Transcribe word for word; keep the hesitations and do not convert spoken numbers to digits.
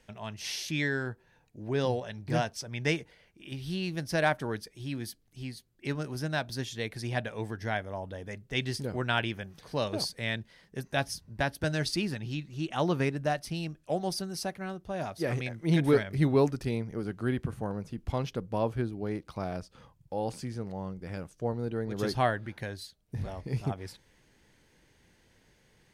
on sheer will and guts. Yeah. I mean, they. He even said afterwards he was he's it was in that position today because he had to overdrive it all day. They they just no. were not even close, no. and that's that's been their season. He he elevated that team almost in the second round of the playoffs. Yeah, I mean, he he, will, he willed the team. It was a gritty performance. He punched above his weight class all season long. They had a formula during Which the which is reg- hard because well obvious.